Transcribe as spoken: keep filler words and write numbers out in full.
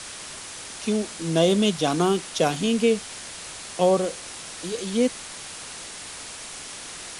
क्यों नए में जाना चाहेंगे? और ये ये